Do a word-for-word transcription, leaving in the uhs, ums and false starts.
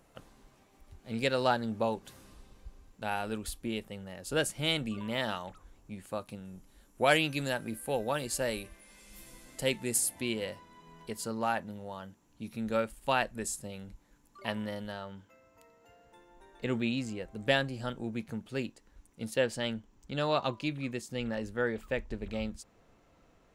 And you get a lightning bolt, uh, little spear thing there. So that's handy now. You fucking... Why didn't you give me that before? Why don't you say, take this spear, it's a lightning one. You can go fight this thing, and then um, it'll be easier. The bounty hunt will be complete. Instead of saying, you know what, I'll give you this thing that is very effective against